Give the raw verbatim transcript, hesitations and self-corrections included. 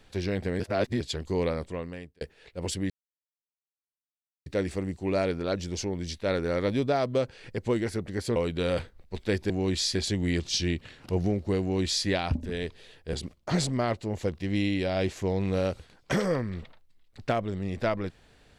c'è ancora naturalmente la possibilità di farvi cullare dell'agido suono digitale della Radio D A B, e poi grazie all'applicazione Android potete voi seguirci ovunque voi siate, eh, smartphone, Fire T V, iPhone, tablet, mini tablet,